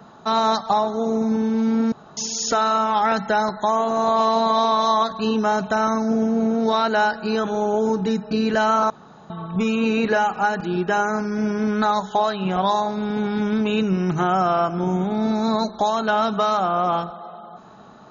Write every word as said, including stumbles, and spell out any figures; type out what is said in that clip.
الساعة قائمة ولئن رددت إلى ربي لأجدن خيرا منها منقلبا